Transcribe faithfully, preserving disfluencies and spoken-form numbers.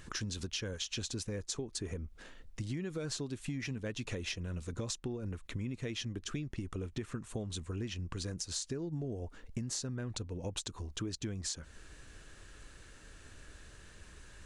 doctrines of the Church just as they are taught to him. The universal diffusion of education and of the gospel and of communication between people of different forms of religion presents a still more insurmountable obstacle to his doing so.